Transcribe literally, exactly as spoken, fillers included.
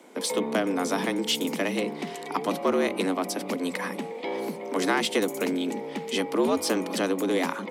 vstupem na zahraniční trhy a podporuje inovace v podnikání. Možná ještě doplním, že průvodcem pořadu budu já.